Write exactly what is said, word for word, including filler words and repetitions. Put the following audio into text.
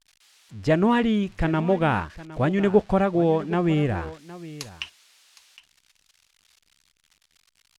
Januari kana Mugaa kwanyu nĩ gũkoragwo na wĩra.